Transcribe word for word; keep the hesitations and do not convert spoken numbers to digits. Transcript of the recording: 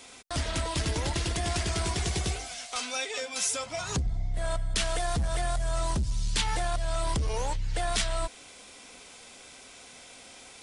I'm like, hey, what's up?